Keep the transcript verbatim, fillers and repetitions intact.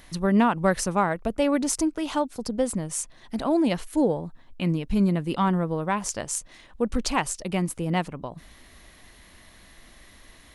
were not works of art, but they were distinctly helpful to business, and only a fool, in the opinion of the Honorable Erastus, would protest against the inevitable.